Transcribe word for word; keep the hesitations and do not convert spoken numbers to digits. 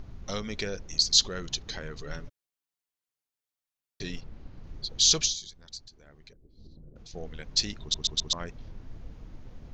omega is the square root of k over m. T. So substituting that into there, we get the formula t equals I